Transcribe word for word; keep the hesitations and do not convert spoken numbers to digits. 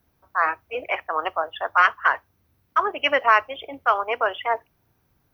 فرقی احتمال بارش و برف هست، اما دیگه به تدریج این سامانه بارشی از